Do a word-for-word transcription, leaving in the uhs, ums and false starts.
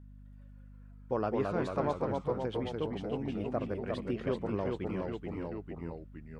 Polavieja estaba por entonces visto como un militar de prestigio por la opinión.